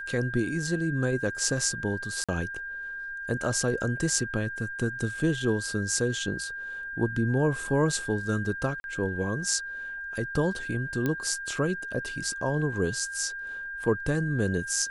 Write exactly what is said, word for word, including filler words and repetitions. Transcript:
can be easily made accessible to sight, and as I anticipated that the visual sensations would be more forceful than the tactual ones, I told him to look straight at his own wrists for ten minutes